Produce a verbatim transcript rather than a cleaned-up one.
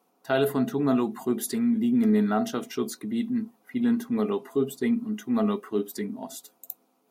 Teile von Tungerloh-Pröbsting liegen in den Landschaftsschutzgebieten Vielen-Tungerloh-Pröbsting und Tungerloh-Pröbsting Ost.